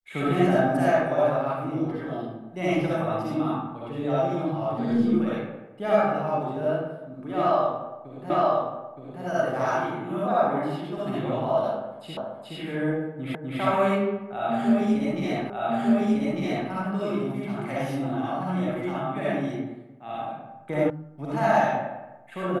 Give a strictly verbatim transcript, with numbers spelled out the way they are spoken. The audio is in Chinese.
首先，咱们在国外的话，肯定有这种练习的环境嘛，我觉得要利用好这个机嗯会。第二个的话，我觉得你不要有太有太大的压力，因为外国人其实都很友好的。其实你你稍微呃说一点点，呃说一点点，他们都已经非常开心了，然后他们也非常愿意啊、跟不太说的